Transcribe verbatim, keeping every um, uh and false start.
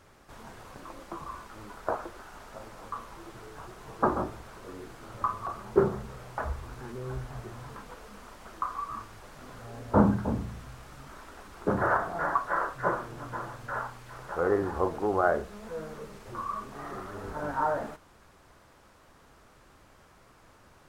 વડીલ ભગુભાઈ